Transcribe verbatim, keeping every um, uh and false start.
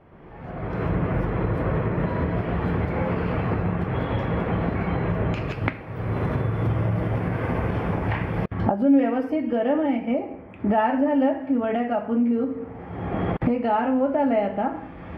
अजून व्यवस्थित गरम आहे हे. गार झालं की वड्या कापून घेऊ. हे गार होत आलंय आता.